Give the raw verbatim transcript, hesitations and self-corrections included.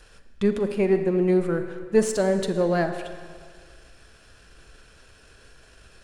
Duplicated the maneuver, this time to the left.